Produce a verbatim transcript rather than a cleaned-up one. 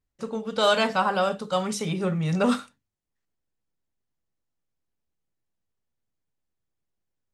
Tu computadora, estás al lado de tu cama y seguís durmiendo.